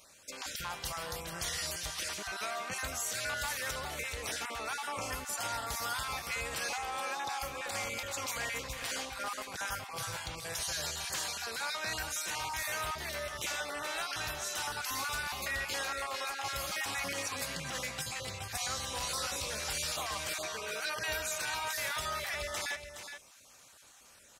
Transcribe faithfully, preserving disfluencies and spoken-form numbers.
I find love inside your head, love inside of my head. All I really need to make love happen. Love inside your head, love inside of my head. All I really need to make happen. Love inside your head.